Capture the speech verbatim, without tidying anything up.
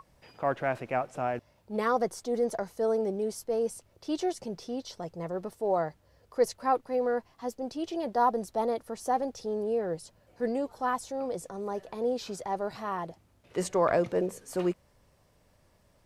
car traffic outside. Now that students are filling the new space, teachers can teach like never before. Chris Krautkramer has been teaching at Dobyns-Bennett for seventeen years. Her new classroom is unlike any she's ever had. This door opens, so we